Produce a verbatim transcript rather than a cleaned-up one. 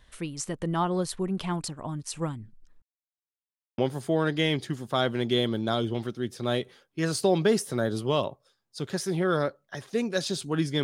freeze that the Nautilus would encounter on its run. One for four in a game, two for five in a game, and now he's one for three tonight. He has a stolen base tonight as well. So Keston Hiura, I think that's just what he's going to